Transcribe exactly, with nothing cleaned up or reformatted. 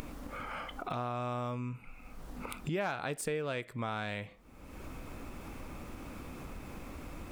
Um, yeah, I'd say like my